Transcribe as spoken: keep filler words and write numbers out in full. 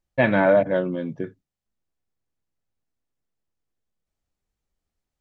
a nada realmente.